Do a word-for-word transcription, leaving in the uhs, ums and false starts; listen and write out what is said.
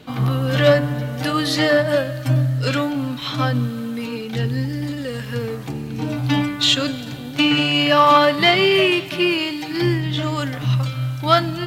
برد جاء رمحا من اللهب شدي عليك الجرح